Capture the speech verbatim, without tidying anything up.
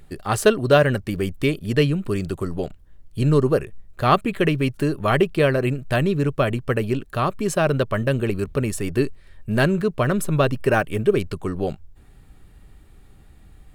அசல் உதாரணத்தை வைத்தே இதையும் புரிந்து கொள்வோம். இன்னொருவர் காபி கடை வைத்து வாடிக்கையாளரின் தனி விருப்ப அடிப்படையில் காபி சார்ந்த பண்டங்களை விற்பனை செய்து நன்கு பணம் சம்பாதிக்கிறார் என்று வைத்துக்கொள்வோம்.